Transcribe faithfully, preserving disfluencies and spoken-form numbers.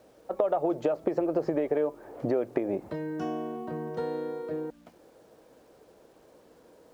ਤੁਹਾਡਾ ਹੋ ਜਸਪ੍ਰੀਤ ਸਿੰਘ, ਤੁਸੀਂ ਦੇਖ ਰਹੇ ਹੋ ਜੋਤ ਟੀਵੀ।